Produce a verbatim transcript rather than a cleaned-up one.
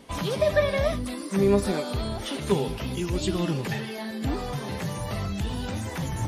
聞いてくれる？すみません、ちょっと用事があるので。